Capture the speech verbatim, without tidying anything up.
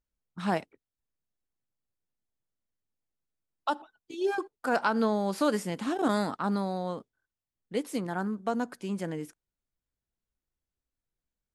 はい。あ、っていうか、あの、そうですね。多分、あの、列に並ばなくていいんじゃないですか。